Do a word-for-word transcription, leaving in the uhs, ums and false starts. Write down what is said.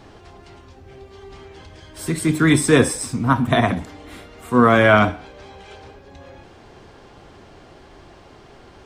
sixty-three assists, not bad for a uh,